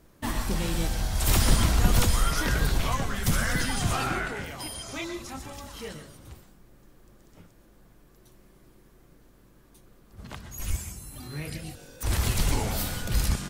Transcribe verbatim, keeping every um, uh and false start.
Activated. Quintuple kill. Ready.